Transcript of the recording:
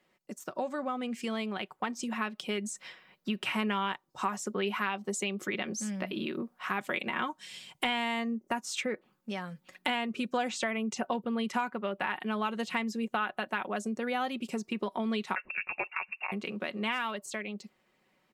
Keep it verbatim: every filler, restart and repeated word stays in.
It's the overwhelming feeling like once you have kids, you cannot possibly have the same freedoms mm. that you have right now. And that's true. Yeah. And people are starting to openly talk about that. And a lot of the times we thought that that wasn't the reality because people only talk about parenting. But now it's starting to